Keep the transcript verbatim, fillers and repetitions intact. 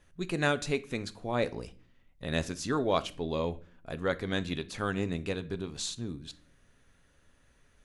We can now take things quietly, and as it's your watch below, I'd recommend you to turn in and get a bit of a snooze.